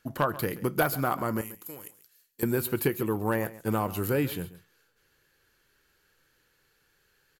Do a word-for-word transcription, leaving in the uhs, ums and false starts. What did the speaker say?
partake. But that's not my main point in this particular rant and observation.